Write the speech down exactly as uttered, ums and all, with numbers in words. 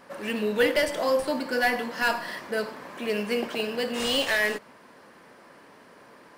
removal test also, because I do have the cleansing cream with me. And